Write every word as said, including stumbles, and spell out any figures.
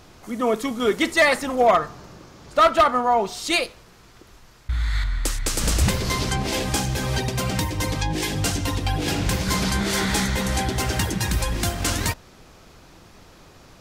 We doing too good. Get your ass in the water. Stop dropping roll. Shit.